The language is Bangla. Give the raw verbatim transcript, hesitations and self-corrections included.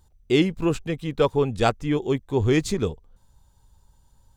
এই প্রশ্নে কি তখন জাতীয় ঐক্য হয়েছিল